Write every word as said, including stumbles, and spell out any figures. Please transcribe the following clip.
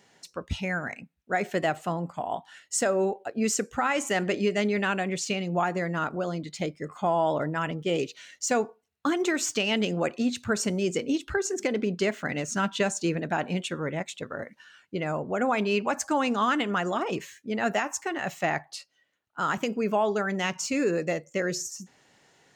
preparing, right, for that phone call. So you surprise them, but you then you're not understanding why they're not willing to take your call or not engage. So understanding what each person needs, and each person's going to be different. It's not just even about introvert, extrovert. You know, what do I need? What's going on in my life? You know, that's going to affect, uh, I think we've all learned that too, that there's